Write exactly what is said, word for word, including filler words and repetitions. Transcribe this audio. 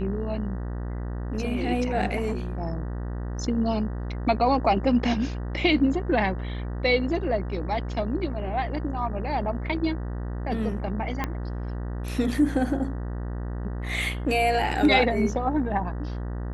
luôn. Nghe Xong rồi hay tráng vậy. đạm và siêu ngon. Mà có một quán cơm tấm tên rất là tên rất là kiểu ba chấm nhưng mà nó lại rất ngon và rất là đông khách nhá. Là cơm Ừ. tấm Bãi Rác. Nghe lạ Ngay đằng vậy. chỗ là